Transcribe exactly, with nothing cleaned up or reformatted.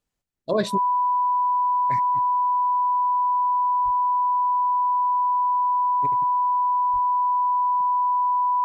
Ama şimdi